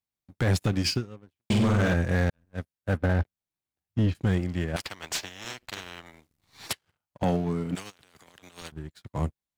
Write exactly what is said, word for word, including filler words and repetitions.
bastardiserede versioner af, af, af, af hvad Beefman egentlig er, kan man sige, ikke? Og øh, noget af det er godt, og noget af det er ikke så godt.